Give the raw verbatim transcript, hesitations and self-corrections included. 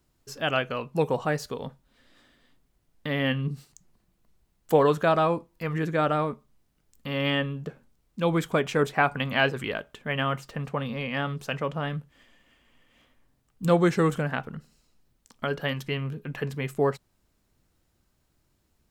at like a local high school. And photos got out, images got out, and nobody's quite sure what's happening as of yet. Right now it's ten twenty a.m. Central Time. Nobody's sure what's going to happen. Are the Titans going to be forced